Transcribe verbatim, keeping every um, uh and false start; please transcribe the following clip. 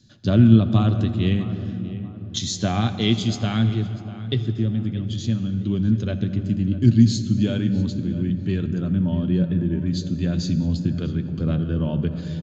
già la parte che ci sta, e ci sta anche effettivamente che non ci siano nel due e nel tre, perché ti devi ristudiare i mostri, perché lui perde la memoria e deve ristudiarsi i mostri per recuperare le robe.